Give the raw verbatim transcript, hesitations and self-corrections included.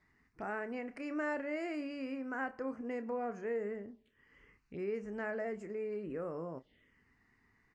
Panienki Maryi, Matuchny Boży, i znaleźli ją.